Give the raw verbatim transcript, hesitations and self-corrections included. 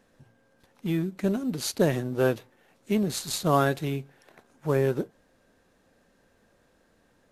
You can understand that in a society where the